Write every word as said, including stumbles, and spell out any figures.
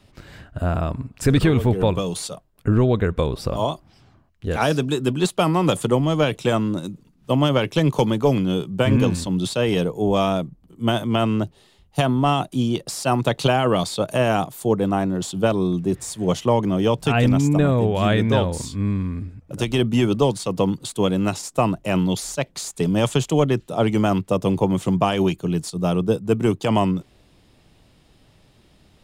Um, ska bli kul Roger fotboll. Bosa. Roger Bosa. Ja. Yes. Nej, det blir, det blir spännande för de har ju verkligen, de har ju verkligen kommit igång nu, Bengals mm. som du säger. Och, men, men hemma i Santa Clara så är fyrtionioers väldigt svårslagna och jag tycker I nästan know, att det är bjudodds. Mm. Jag tycker det är bjudodds att de står i nästan en komma sextio. Men jag förstår ditt argument att de kommer från bye week och lite sådär och det, det brukar man